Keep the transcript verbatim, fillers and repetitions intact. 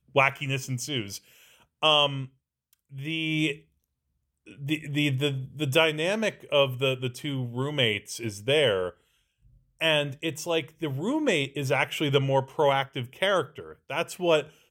wackiness ensues. Um, the, the, the, the, the dynamic of the, the two roommates is there. And it's like the roommate is actually the more proactive character. That's what